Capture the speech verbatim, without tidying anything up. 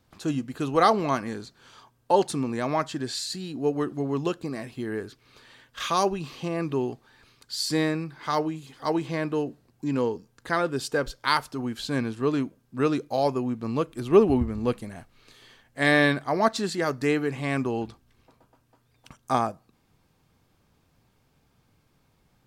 to you, because what I want is, ultimately, I want you to see what we're what we're looking at here is how we handle sin, how we how we handle, you know, kind of the steps after we've sinned is really really all that we've been look is really what we've been looking at. And I want you to see how David handled uh